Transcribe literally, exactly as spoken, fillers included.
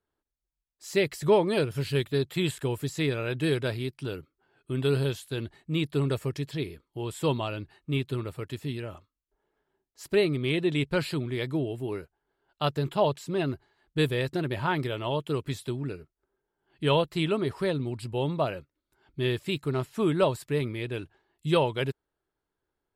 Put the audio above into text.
Sex gånger försökte tyska officerare döda Hitler under hösten nittonhundrafyrtiotre och sommaren nittonhundrafyrtiofyra. Sprängmedel i personliga gåvor, attentatsmän beväpnade med handgranater och pistoler. Ja, till och med självmordsbombare med fickorna fulla av sprängmedel jagade